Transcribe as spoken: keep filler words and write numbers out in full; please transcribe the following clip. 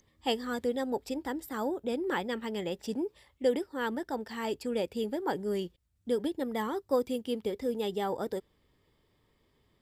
Hẹn hò từ năm một nghìn chín trăm tám mươi sáu đến mãi năm hai nghìn không trăm lẻ chín, Lưu Đức Hoa mới công khai Chu Lệ Thiên với mọi người. Được biết năm đó, cô thiên kim tiểu thư nhà giàu ở tuổi